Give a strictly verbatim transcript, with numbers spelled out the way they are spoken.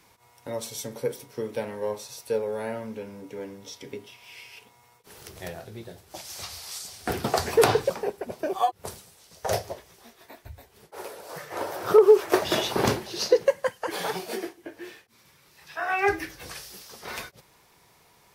And also some clips to prove Dan and Ross are still around and doing stupid shit. Yeah, that'll be done.